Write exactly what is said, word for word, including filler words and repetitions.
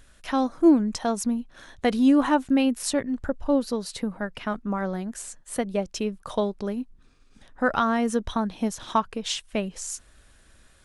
"Calhoun tells me that you have made certain proposals to her, Count Marlanx," said Yetive coldly, her eyes upon his hawkish face.